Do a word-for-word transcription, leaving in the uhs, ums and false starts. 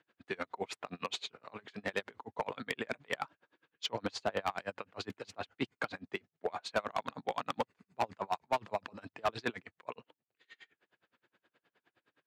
työn kustannus, oliko se neljä pilkku kolme miljardia Suomessa ja, ja tota, sitten se taisi pikkasen tippua seuraavana vuonna, mutta valtava, valtava potentiaali silläkin puolella.